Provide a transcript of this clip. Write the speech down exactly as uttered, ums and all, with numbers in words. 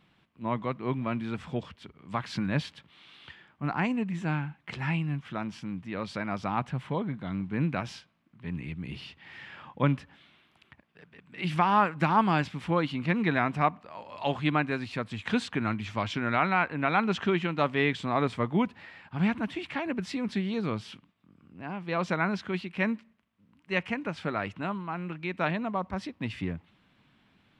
na, Gott irgendwann diese Frucht wachsen lässt. Und eine dieser kleinen Pflanzen, die aus seiner Saat hervorgegangen bin, das bin eben ich. Und ich war damals, bevor ich ihn kennengelernt habe, auch jemand, der sich, hat sich Christ genannt. Ich war schon in der Landeskirche unterwegs und alles war gut. Aber er hat natürlich keine Beziehung zu Jesus. Ja, wer aus der Landeskirche kennt, der kennt das vielleicht. Ne? Man geht dahin, aber passiert nicht viel.